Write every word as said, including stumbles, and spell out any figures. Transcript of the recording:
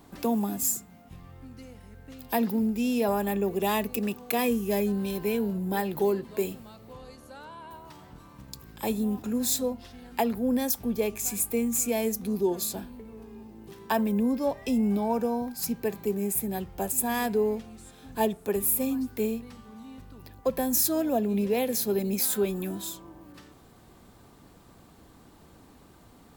tomas. Algún día van a lograr que me caiga y me dé un mal golpe. Hay incluso algunas cuya existencia es dudosa. A menudo ignoro si pertenecen al pasado, al presente o tan solo al universo de mis sueños.